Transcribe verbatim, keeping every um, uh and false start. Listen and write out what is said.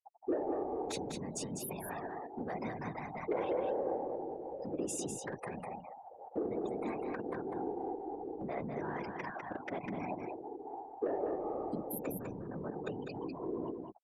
人生はまだまだ長い。嬉しいことや辛いこと何があるかわからない。いつでも守っている。